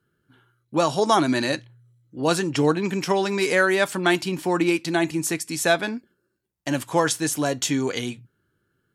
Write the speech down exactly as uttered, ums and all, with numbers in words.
Well, hold on a minute. Wasn't Jordan controlling the area from nineteen forty-eight to nineteen sixty-seven? And of course, this led to a